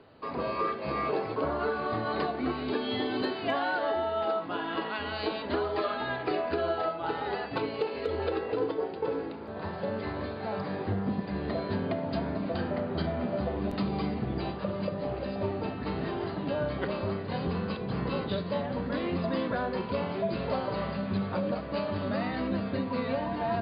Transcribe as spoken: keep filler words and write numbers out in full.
That brings me right again.